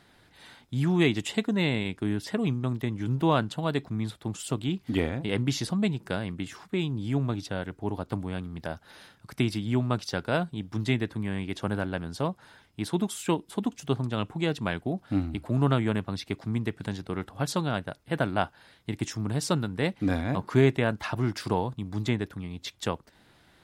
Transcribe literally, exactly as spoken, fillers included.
이후에 이제 최근에 그 새로 임명된 윤도한 청와대 국민소통수석이 예. 엠비씨 선배니까 엠비씨 후배인 이용마 기자를 보러 갔던 모양입니다. 그때 이제 이용마 기자가 이 문재인 대통령에게 전해달라면서 이 소득주도, 소득주도 성장을 포기하지 말고 음. 이 공론화위원회 방식의 국민대표단 제도를 더 활성화해달라 이렇게 주문을 했었는데 네. 어, 그에 대한 답을 주러 이 문재인 대통령이 직접